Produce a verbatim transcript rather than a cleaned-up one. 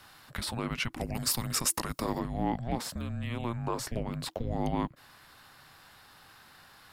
aké sú najväčšie problémy, s ktorými sa stretávajú a vlastne nie len na Slovensku, ale